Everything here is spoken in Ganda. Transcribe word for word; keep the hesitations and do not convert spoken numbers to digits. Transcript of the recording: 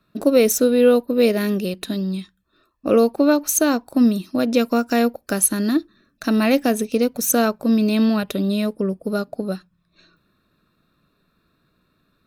enkuba esuubirwa okubeera ng'etonnya. Olw'okuva ku ssaawa kkumi wajja kwakayo ku kasana kamale kazikire ku ssaawa kkumi n'emu watonnyeyo ku lukubakuba.